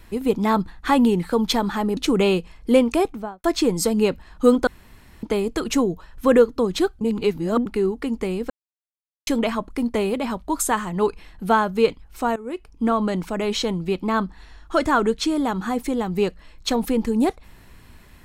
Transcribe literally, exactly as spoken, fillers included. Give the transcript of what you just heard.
Việt Nam hai không hai không chủ đề liên kết và phát triển doanh nghiệp hướng tới kinh tế tự chủ vừa được tổ chức nên nghiên cứu kinh tế và Trường Đại học Kinh tế Đại học Quốc gia Hà Nội và Viện Friedrich Naumann Foundation Việt Nam. Hội thảo được chia làm hai phiên làm việc. Trong phiên thứ nhất,